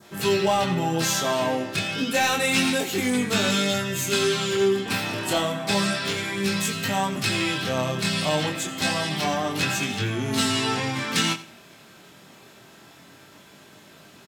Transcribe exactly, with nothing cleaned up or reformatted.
For one more soul down in the human zoo. Don't want you to come here though, I want to come home to you.